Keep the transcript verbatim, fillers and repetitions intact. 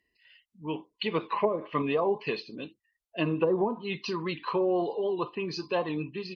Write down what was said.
will give a quote from the Old Testament, and they want you to recall all the things that that envisages